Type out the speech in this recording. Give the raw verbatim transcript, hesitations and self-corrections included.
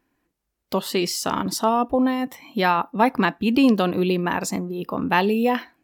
tosissaan saapuneet. Ja vaikka mä pidin ton ylimääräisen viikon väliä